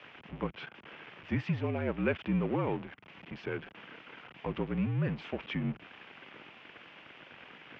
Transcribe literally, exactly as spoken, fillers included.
"But this is all I have left in the world," he said, "out of an immense fortune."